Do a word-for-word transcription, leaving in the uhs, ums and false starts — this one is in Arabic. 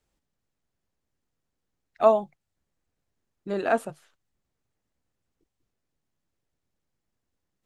اه، للاسف.